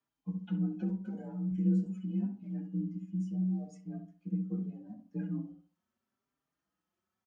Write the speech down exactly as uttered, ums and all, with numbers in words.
Obtuvo el doctorado en filosofía en la Pontificia Universidad Gregoriana de Roma.